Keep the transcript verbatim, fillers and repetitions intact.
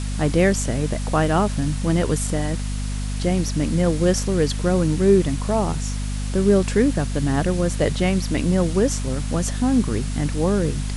I dare say that quite often, when it was said, "James McNeill Whistler is growing rude and cross," the real truth of the matter was that James McNeill Whistler was hungry and worried.